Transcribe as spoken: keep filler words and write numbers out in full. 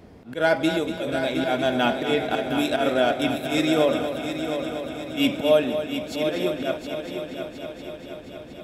Grabe yung pangangailangan natin at we are uh, inferior people. Sila yung